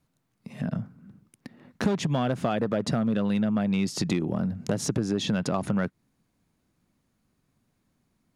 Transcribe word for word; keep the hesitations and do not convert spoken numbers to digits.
Yeah. Coach modified it by telling me to lean on my knees to do one. That's the position that's often recommended.